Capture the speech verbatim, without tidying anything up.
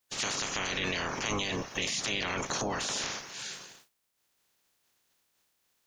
justified in their opinion, they stayed on course.